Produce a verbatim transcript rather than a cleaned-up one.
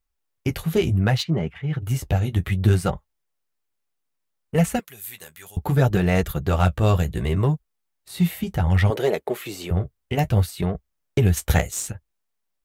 et trouvait une machine à écrire disparue depuis deux ans. La simple vue d'un bureau couvert de lettres, de rapports et de mémos suffit à engendrer la confusion, la tension et le stress.